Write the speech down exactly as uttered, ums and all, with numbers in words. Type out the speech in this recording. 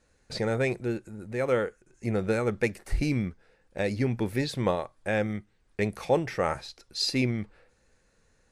And I think the the other, you know, the other big team, uh, Jumbo-Visma, um, in contrast, seem